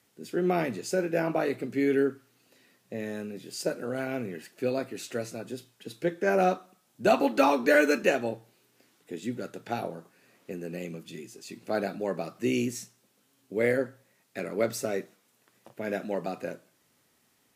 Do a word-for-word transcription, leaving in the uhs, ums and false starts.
Just remind you, set it down by your computer, and as you're sitting around and you feel like you're stressing out, just, just pick that up. Double dog dare the devil, because you've got the power in the name of Jesus. You can find out more about these, where? At our website. Find out more about that